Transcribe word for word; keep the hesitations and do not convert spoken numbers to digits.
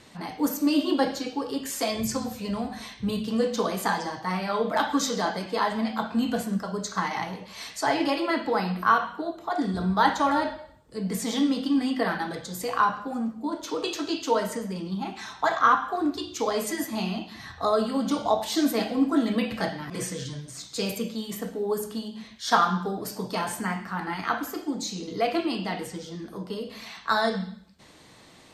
उसमें ही बच्चे को एक sense of you know making a choice आ जाता है और वो बड़ा खुश हो जाता है कि आज मैंने अपनी पसंद का कुछ खाया है। सो are you getting my point? आपको बहुत लंबा चौड़ा डिसीजन मेकिंग नहीं कराना बच्चों से, आपको उनको छोटी छोटी चॉइसेस देनी है और आपको उनकी चॉइसेस हैं, यो जो ऑप्शंस हैं उनको लिमिट करना है डिसीजंस। जैसे कि सपोज कि शाम को उसको क्या स्नैक खाना है, आप उससे पूछिए, let him make that decision, okay.